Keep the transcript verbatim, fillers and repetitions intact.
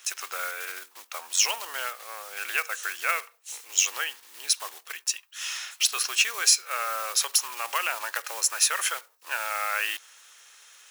туда ну, там, с женами, Илья такой, я с женой не смогу прийти. Что случилось? Собственно, на Бали она каталась на серфе, и